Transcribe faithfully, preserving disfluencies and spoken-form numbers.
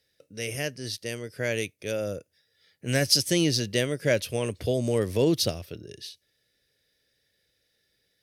they had this Democratic, uh, and that's the thing is the Democrats want to pull more votes off of this.